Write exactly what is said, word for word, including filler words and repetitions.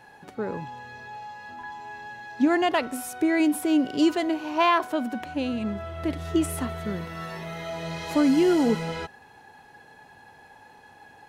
through. You're not experiencing even half of the pain that he suffered for you.